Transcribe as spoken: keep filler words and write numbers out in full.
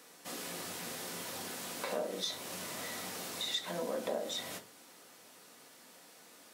Because it's just kind of what it does.